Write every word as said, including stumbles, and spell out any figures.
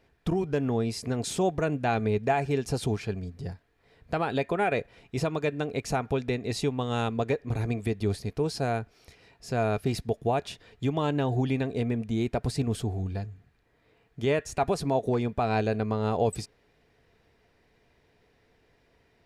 through the noise ng sobrang dami dahil sa social media. Tama, like kunwari, isang magandang example din is yung mga mag- maraming videos nito sa sa Facebook Watch, yung mga nahuli ng M M D A tapos sinusuhulan. Gets? Tapos makukuha yung pangalan ng mga office.